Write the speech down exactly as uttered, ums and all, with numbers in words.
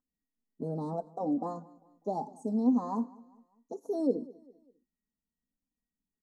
ดูนะว่าตรงป่ะแกะใช่ไหมคะก็คือ